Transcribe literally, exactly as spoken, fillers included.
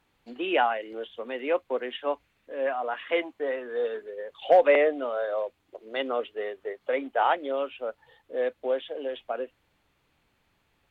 día en nuestro medio, por eso eh, a la gente de, de joven o, o menos de, de treinta años, eh, pues les parece